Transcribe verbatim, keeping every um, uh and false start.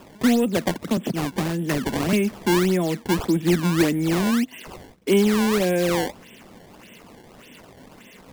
pour la partie continentale de la Grèce et on touche aux îles Ioniennes et euh,